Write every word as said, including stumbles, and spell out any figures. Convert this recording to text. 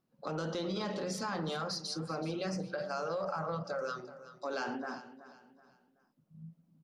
Cuando tenía tres años, su familia se trasladó a Róterdam, Holanda.